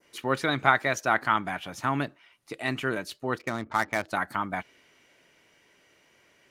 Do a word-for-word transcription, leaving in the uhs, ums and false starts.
sportsgamblingpodcast.com backslash helmet to enter. That's sportsgamblingpodcast.com backslash